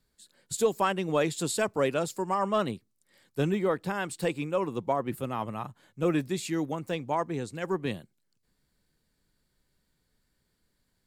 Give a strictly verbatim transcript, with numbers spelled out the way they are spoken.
still finding ways to separate us from our money. The New York Times, taking note of the Barbie phenomena, noted this year one thing Barbie has never been: